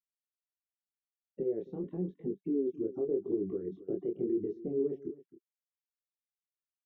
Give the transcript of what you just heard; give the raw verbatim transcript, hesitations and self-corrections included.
They are sometimes confused with other bluebirds, but they can be distinguished